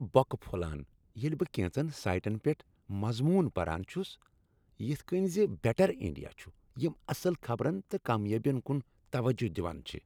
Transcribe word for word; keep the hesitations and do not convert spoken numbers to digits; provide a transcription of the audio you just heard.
بۄکہٕ پھۄلان ییٚلہ بہٕ کینژن سایٹن پیٹھ مضمون پران چھس یتھ کٔنۍ زِ بیٹر انڈیا چھ، یم اصل خبرن تہٕ کامیٲبین کُن توجہ دوان چھ۔